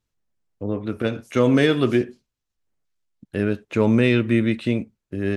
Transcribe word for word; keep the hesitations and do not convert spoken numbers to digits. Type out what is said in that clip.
Olabilir. Ben John Mayer'lı bir evet John Mayer, B B. King